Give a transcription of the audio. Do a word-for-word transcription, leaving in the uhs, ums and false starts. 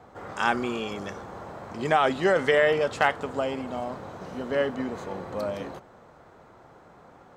I mean, you know, you're a very attractive lady, you know. You're very beautiful, but